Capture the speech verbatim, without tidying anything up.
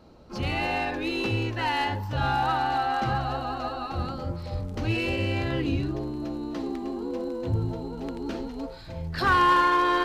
Jerry, that's all. Will you come?